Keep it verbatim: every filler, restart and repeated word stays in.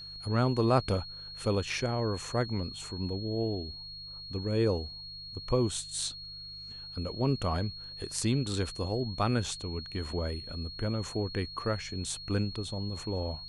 Around the latter fell a shower of fragments from the wall, the rail, the posts, and at one time it seemed as if the whole banister would give way and the pianoforte crash in splinters on the floor.